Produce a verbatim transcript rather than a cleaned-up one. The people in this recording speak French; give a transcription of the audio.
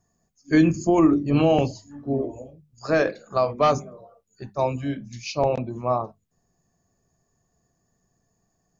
Une foule immense couvrait la vaste étendue du champ de Mars.